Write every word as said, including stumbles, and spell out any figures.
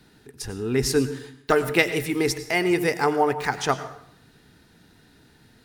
to listen. Don't forget, if you missed any of it and want to catch up